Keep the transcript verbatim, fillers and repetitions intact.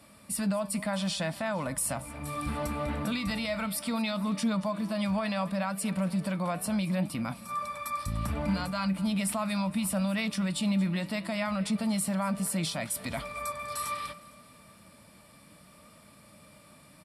Svedoci, kaže šef Euleksa. Lideri Evropske unije odlučuju o pokretanju vojne operacije protiv trgovaca migrantima. Na dan knjige slavimo pisanu reč u većini biblioteka, javno čitanje Cervantesa i Šekspira.